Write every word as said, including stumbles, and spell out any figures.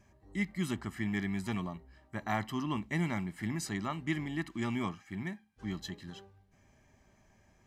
İlk yüz akı filmlerimizden olan ve Ertuğrul'un en önemli filmi sayılan Bir Millet Uyanıyor filmi bu yıl çekilir.